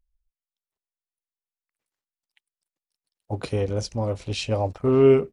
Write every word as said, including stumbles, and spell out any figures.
Ok, laisse-moi réfléchir un peu.